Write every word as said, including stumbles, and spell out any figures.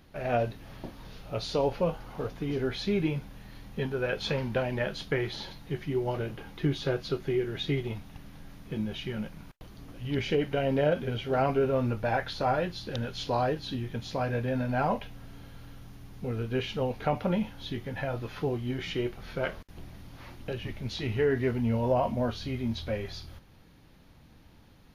add a sofa or theater seating into that same dinette space if you wanted two sets of theater seating in this unit. The U-shaped dinette is rounded on the back sides and it slides, so you can slide it in and out with additional company, so you can have the full U-shape effect. As you can see here, giving you a lot more seating space.